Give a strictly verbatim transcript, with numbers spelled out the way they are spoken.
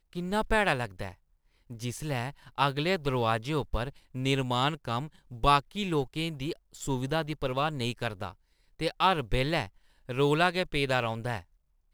किन्ना भैड़ा लगदा ऐ जिसलै अगले दरोआजे उप्पर निर्माण कम्म बाकी लोकें दी सुविधा दी परवाह् नेईं करदा ते हर बेल्लै रौला गै पेदा रौंह्‌दा ऐ।